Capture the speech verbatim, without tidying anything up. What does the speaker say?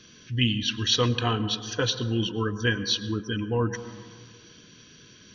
These were sometimes festivals or events within larger